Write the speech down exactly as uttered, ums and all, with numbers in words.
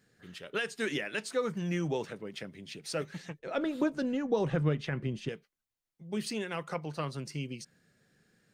Let's do it. Yeah, let's go with new World Heavyweight Championship. So, I mean, with the new World Heavyweight Championship, we've seen it now a couple of times on T V.